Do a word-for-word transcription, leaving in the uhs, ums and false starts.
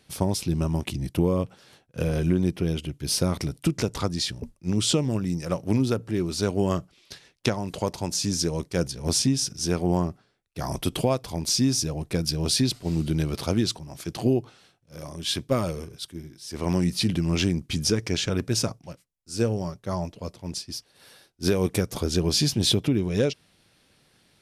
enfance, les mamans qui nettoient, euh, le nettoyage de Pessah, la, toute la tradition. Nous sommes en ligne. Alors, vous nous appelez au zéro un quarante-trois trente-six zéro quatre zéro six, zéro un quarante-trois trente-six zéro quatre zéro six pour nous donner votre avis. Est-ce qu'on en fait trop? Alors, je ne sais pas, euh, est-ce que c'est vraiment utile de manger une pizza cachère les Pessah? Bref, zéro un quarante-trois trente-six zéro quatre zéro six, mais surtout les voyages.